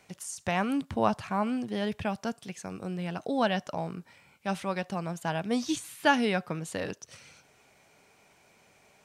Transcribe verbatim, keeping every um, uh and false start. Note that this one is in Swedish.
lite spänd på att han, vi har ju pratat liksom under hela året om, jag har frågat honom så här, men gissa hur jag kommer se ut.